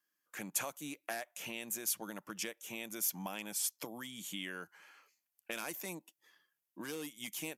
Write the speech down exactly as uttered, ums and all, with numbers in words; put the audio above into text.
Kentucky at Kansas. We're going to project Kansas minus three here. And I think really you can't